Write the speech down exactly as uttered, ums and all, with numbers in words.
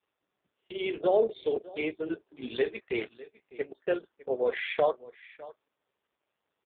He is also able to levitate himself over short